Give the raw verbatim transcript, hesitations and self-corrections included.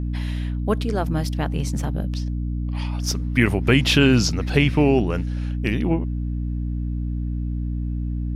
What do you love most about the eastern suburbs? Oh, it's the beautiful beaches and the people, and it,